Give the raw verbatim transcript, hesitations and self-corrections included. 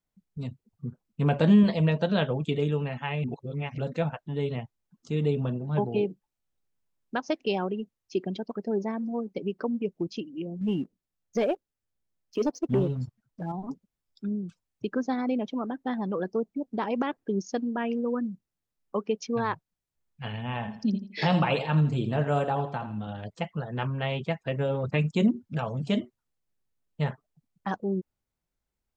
Nha. Nhưng mà tính em đang tính là rủ chị đi luôn nè, hai buổi luôn nha, lên kế hoạch đi nè, chứ đi mình cũng hơi buồn. Ok, bác xét kèo đi, chỉ cần cho tôi cái thời gian thôi, tại vì công việc của chị ờ, nghỉ dễ, chị sắp xếp được Ừ. đó. Ừ. Thì cứ ra đi, nói chung là bác ra Hà Nội là tôi tiếp đãi bác từ sân bay luôn, ok chưa À, ạ? à, tháng bảy âm thì nó rơi đâu tầm ờ, chắc là năm nay chắc phải rơi vào tháng chín, đầu tháng chín nha. À ừ,